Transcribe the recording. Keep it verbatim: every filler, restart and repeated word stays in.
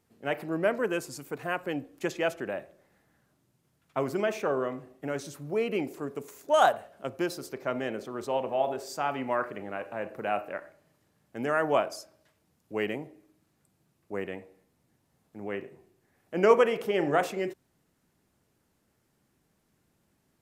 And I can remember this as if it happened just yesterday. I was in my showroom, and I was just waiting for the flood of business to come in as a result of all this savvy marketing that I, I had put out there. And there I was, waiting, waiting, and waiting. And nobody came rushing into